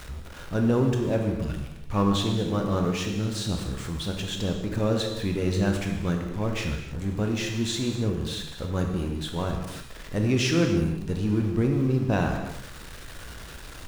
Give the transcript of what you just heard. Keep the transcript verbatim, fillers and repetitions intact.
unknown to everybody, promising that my honor should not suffer from such a step, because three days after my departure, everybody should receive notice of my being his wife. And he assured me that he would bring me back